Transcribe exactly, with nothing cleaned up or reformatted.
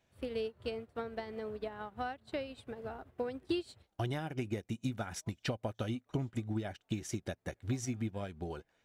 filéként van benne ugye a harcsa is, meg a ponty is. A nyárligeti Ivásznik csapatai krumpligulyást készítettek vízibivajból,